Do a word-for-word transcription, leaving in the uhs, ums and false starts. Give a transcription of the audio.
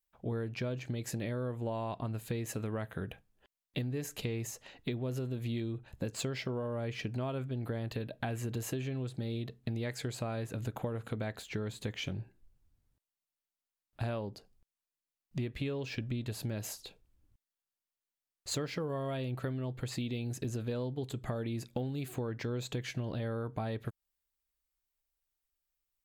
where a judge makes an error of law on the face of the record. In this case, it was of the view that certiorari should not have been granted as the decision was made in the exercise of the Court of Quebec's jurisdiction. Held. The appeal should be dismissed. Certiorari in criminal proceedings is available to parties only for a jurisdictional error by a